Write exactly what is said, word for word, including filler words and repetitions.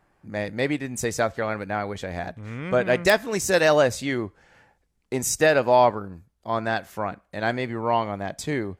maybe didn't say South Carolina, but now I wish I had. Mm-hmm. But I definitely said L S U instead of Auburn on that front, and I may be wrong on that too.